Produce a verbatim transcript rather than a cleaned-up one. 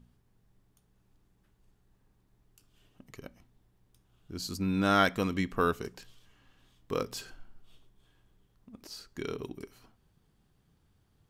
Okay. This is not going to be perfect, but let's go with